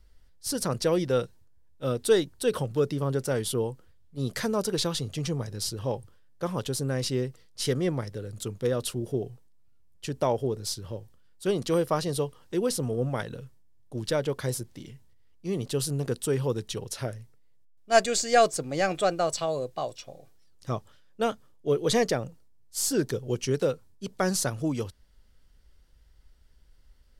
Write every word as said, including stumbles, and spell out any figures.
市场交易的呃最最恐怖的地方就在于说，你看到这个消息你进去买的时候，刚好就是那一些前面买的人准备要出货去到货的时候，所以你就会发现说，诶，为什么我买了股价就开始跌？因为你就是那个最后的韭菜。那就是要怎么样赚到超额报酬？好，那我我现在讲四个我觉得一般散户有